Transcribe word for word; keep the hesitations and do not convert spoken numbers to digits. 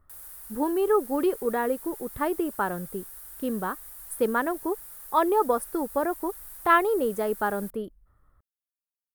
ଭୂମିରୁ ଗୁଡ଼ି ଉଡ଼ାଳିକୁ ଉଠାଇ ଦେଇ ପାରନ୍ତି କିମ୍ବା ସେମାନଙ୍କୁ ଅନ୍ୟ ବସ୍ତୁ ଉପରକୁ ଟାଣି ନେଇଯାଇ ପାରନ୍ତି।